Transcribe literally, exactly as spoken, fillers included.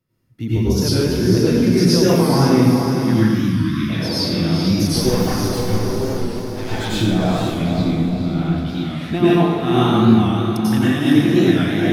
people, people sift through, but you can still find your deep details, you know, you still have to actually keep. Now, um, and then, and again, I